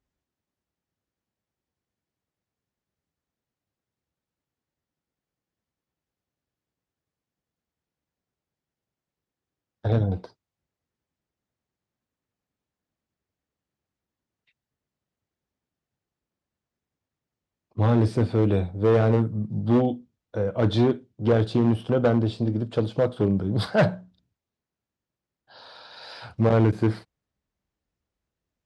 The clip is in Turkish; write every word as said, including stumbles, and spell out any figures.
Evet. Maalesef öyle ve yani bu e, acı gerçeğin üstüne ben de şimdi gidip çalışmak zorundayım. Maalesef.